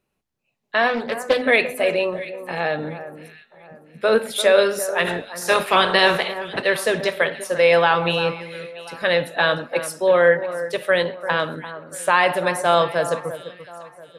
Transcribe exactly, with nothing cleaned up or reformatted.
Um, it's been very exciting. Um, both shows I'm so fond of, but they're so different. So they allow me to kind of um, explore different um, sides of myself as a